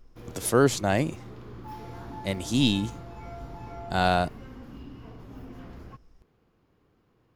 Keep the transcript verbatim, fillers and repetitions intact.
the first night, and he uh,